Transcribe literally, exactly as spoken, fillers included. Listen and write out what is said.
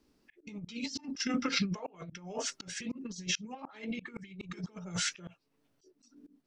In diesem typischen Bauerndorf befinden sich nur einige wenige Gehöfte.